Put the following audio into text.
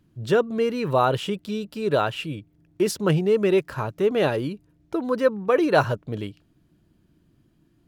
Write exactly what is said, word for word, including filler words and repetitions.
जब मेरी वार्षिकी की राशि इस महीने मेरे खाते में आई तो मुझे बड़ी राहत मिली।